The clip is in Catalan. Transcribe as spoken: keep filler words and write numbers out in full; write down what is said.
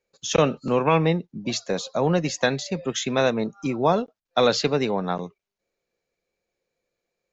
Són normalment vistes a una distància aproximadament igual a la seva diagonal.